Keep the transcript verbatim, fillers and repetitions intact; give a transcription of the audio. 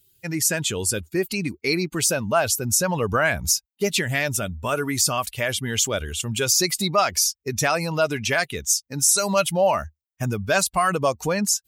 and essentials at fifty to eighty percent less than similar brands. Get your hands on buttery soft cashmere sweaters from just sixty bucks, Italian leather jackets, and so much more. And the best part about Quince,